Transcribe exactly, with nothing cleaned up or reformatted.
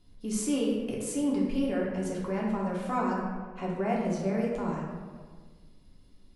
You see, it seemed to Peter as if Grandfather Frog had read his very thought.